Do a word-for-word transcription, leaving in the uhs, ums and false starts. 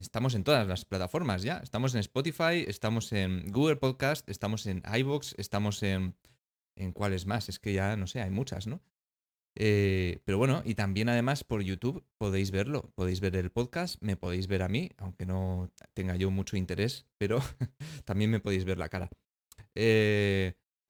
Estamos en todas las plataformas ya. Estamos en Spotify, estamos en Google Podcast, estamos en iVoox, estamos en... ¿En cuáles más? Es que ya, no sé, hay muchas, ¿no? Eh, pero bueno, y también además por YouTube podéis verlo. Podéis ver el podcast, me podéis ver a mí, aunque no tenga yo mucho interés, pero también me podéis ver la cara. Eh,